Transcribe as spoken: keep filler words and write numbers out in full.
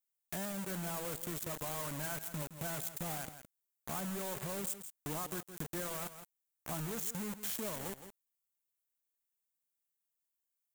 and analysis of our national pastime. I'm your host, Robert Cadera. On this week's show,